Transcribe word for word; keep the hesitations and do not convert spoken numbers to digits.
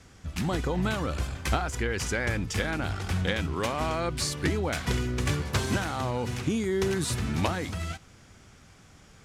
Michael Mara, Oscar Santana, and Rob Spiewak. Now, here's Mike.